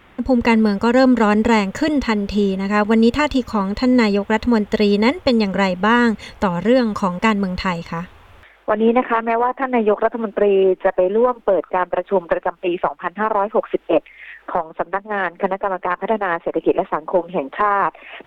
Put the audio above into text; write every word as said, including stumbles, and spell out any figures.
ภูมิการเมืองก็เริ่มร้อนแรงขึ้นทันทีนะคะวันนี้ท่าทีของท่านนายกรัฐมนตรีนั้นเป็นอย่างไรบ้างต่อเรื่องของการเมืองไทยคะวันนี้นะคะแม้ว่าท่านนายกรัฐมนตรีจะไปร่วมเปิดการประชุมประจำปี สองพันห้าร้อยหกสิบเอ็ด ของสำนักงานคณะกรรมการพัฒนาเศรษฐกิจและสังคมแห่งชาติ